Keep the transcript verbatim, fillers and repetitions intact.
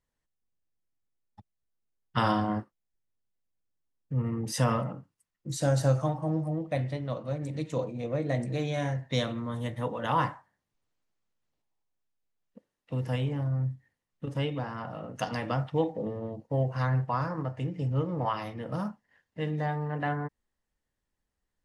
À, ừm, sợ sợ sợ không không không cạnh tranh nổi với những cái chuỗi với là những cái à, tiệm hiện hữu ở đó à? Tôi thấy à, tôi thấy bà cả ngày bán thuốc cũng khô khan quá mà tính thì hướng ngoại nữa, nên đang đang